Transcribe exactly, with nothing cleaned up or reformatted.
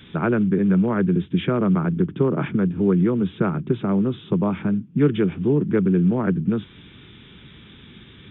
علم بأن موعد الاستشارة مع الدكتور أحمد هو اليوم الساعة تسعة ونصف صباحا، يرجى الحضور قبل الموعد بنصف